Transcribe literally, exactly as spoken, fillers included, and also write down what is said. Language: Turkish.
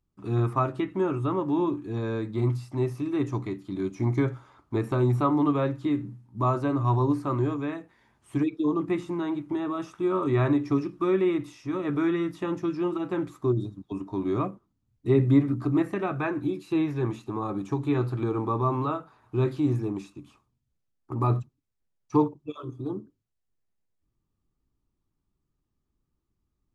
e, fark etmiyoruz ama bu e, genç nesil de çok etkiliyor. Çünkü mesela insan bunu belki bazen havalı sanıyor ve sürekli onun peşinden gitmeye başlıyor. Yani çocuk böyle yetişiyor. E böyle yetişen çocuğun zaten psikolojisi bozuk oluyor. E, bir mesela ben ilk şey izlemiştim abi. Çok iyi hatırlıyorum. Babamla Rocky izlemiştik. Bak, çok güzel bir film.